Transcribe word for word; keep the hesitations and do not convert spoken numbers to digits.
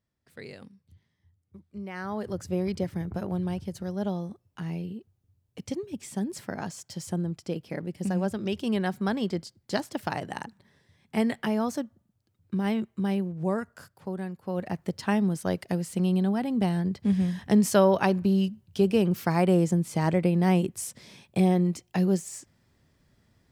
for you? Now it looks very different, but when my kids were little, I it didn't make sense for us to send them to daycare because mm-hmm. I wasn't making enough money to justify that. And I also, my my work, quote unquote, at the time was like I was singing in a wedding band. Mm-hmm. And so I'd be gigging Fridays and Saturday nights. And I was